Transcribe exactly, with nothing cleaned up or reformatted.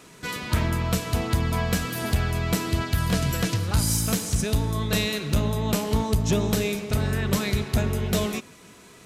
La stazione, l'orologio, il treno e il pendolino.